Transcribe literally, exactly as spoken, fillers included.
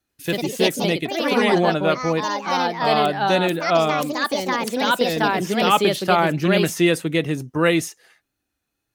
fifty-six, make it three one at that point. Uh, then it, uh, then it um, stoppage time. Stoppage time. Junior Macias would get his brace.